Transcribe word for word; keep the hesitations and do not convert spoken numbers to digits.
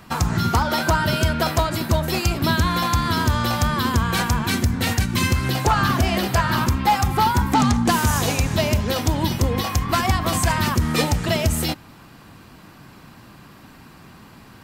Paulo é quarenta, pode confirmar. quarenta, eu vou votar e Pernambuco vai avançar. O crescimento